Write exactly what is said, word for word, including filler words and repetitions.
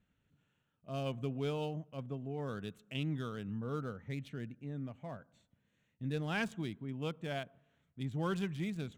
of the will of the Lord. It's anger and murder, hatred in the heart. And then last week we looked at these words of Jesus